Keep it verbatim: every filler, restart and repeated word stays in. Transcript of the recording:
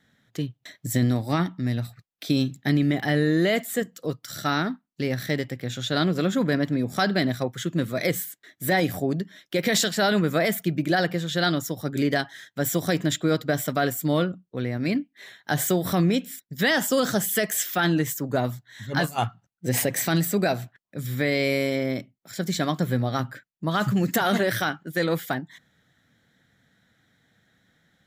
זה נורא מלאכותי, כי אני מאלצת אותך לייחד את הקשר שלנו, זה לא שהוא באמת מיוחד בעיניך, הוא פשוט מבאס, זה הייחוד, כי הקשר שלנו מבאס, כי בגלל הקשר שלנו אסור לך גלידה, ואסור לך התנשקויות בהסבה לשמאל, או לימין, אסור לך מיץ, ואסור לך סקס פן לסוגיו. ומראה. זה סקס פן לסוגיו. וחשבתי שאמרת ומרק, מרק מותר לך, זה לא פן.